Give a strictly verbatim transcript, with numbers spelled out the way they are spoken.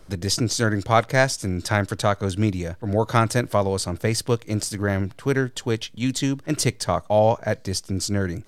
The Distance Learning Podcast, and Time for Tacos Media. For more content, follow us on Facebook, Instagram, Twitter, Twitch, YouTube, and TikTok, all at Distance Nerding.